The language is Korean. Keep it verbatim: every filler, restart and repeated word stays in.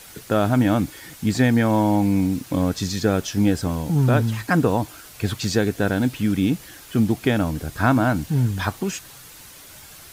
하면 이재명 어, 지지자 중에서가 음. 약간 더 계속 지지하겠다라는 비율이 좀 높게 나옵니다. 다만 음. 바꿀 수